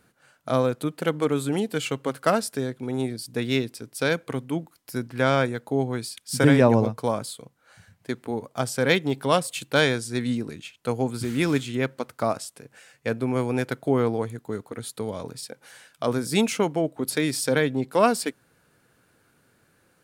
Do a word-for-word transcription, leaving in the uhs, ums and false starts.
Але тут треба розуміти, що подкасти, як мені здається, це продукт для якогось середнього Диявола. класу. Типу, а середній клас читає The Village, того в The Village є подкасти. Я думаю, вони такою логікою користувалися. Але з іншого боку, цей середній клас,